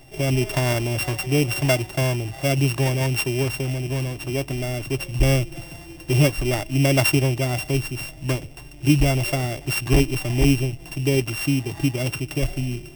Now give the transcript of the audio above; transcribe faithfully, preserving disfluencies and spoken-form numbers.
family time, man. So today is somebody's time, and have this going on, for war ceremony going on, to recognize what you've done, it helps a lot. You might not see it on God's faces, but deep down inside, it's great, it's amazing today to see that people actually care for you